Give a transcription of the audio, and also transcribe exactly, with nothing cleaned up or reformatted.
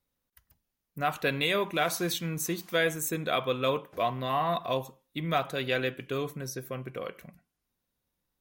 Nach der neoklassischen Sichtweise sind aber laut Barnard auch immaterielle Bedürfnisse von Bedeutung.